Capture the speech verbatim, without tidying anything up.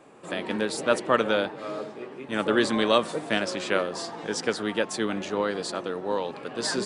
I think, and there's that's part of the, you know, the reason we love fantasy shows is because we get to enjoy this other world. But this is